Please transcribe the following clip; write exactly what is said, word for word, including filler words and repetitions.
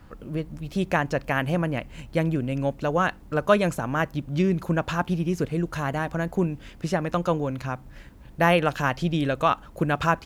วิธีการจัดการให้มันเนี่ยยังอยู่ในงบแล้วว่าแล้วก็ยังสามารถหยิบยื่นคุณภาพที่ดีที่สุดให้ลูกค้าได้เพราะนั้นคุณพิชาไม่ต้องกังวลครับได้ราคาที่ดีแล้วก็คุณภาพ